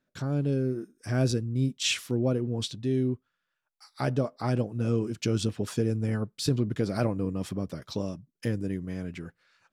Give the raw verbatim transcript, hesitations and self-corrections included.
kind of has a niche for what it wants to do. I don't, I don't know if Joseph will fit in there simply because I don't know enough about that club and the new manager.